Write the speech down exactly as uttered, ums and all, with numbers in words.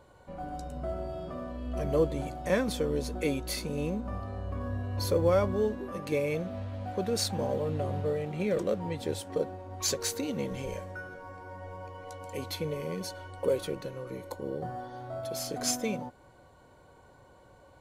I know the answer is eighteen, so I will again put a smaller number in here. Let me just put sixteen in here. eighteen is greater than or equal to sixteen.